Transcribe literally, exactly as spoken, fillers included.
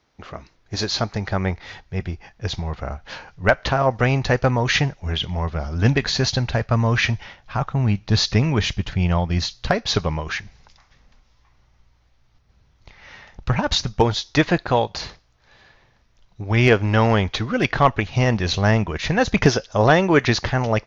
from? Is it something coming maybe as more of a reptile brain type emotion, or is it more of a limbic system type emotion? How can we distinguish between all these types of emotion? Perhaps the most difficult way of knowing to really comprehend is language. And that's because language is kind of like